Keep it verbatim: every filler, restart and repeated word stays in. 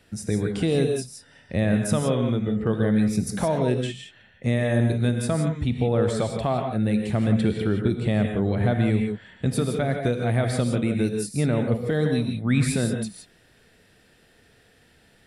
since they were kids, and some of them have been programming since college, and then some people are self-taught and they come into it through a boot camp or what have you. And so the fact that I have somebody that's, you know, a fairly recent